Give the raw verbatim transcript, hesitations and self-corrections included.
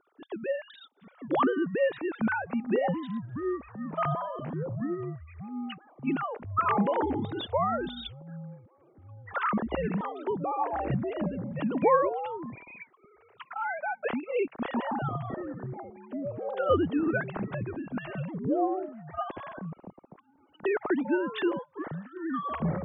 It's the best. One of the best, if not the best. Uh, you know, combos as far as commentating on football in the, in the world. Alright, I think Hickman and uh, the other dude, I can't think of his name. Uh, they're pretty good too.